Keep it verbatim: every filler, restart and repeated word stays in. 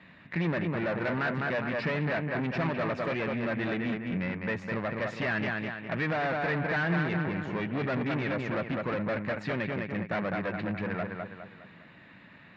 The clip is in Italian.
Prima di quella drammatica vicenda, cominciamo dalla storia di una delle vittime, Bestrova Cassiani. Aveva trenta anni e con i suoi due bambini era sulla piccola imbarcazione che tentava di raggiungere la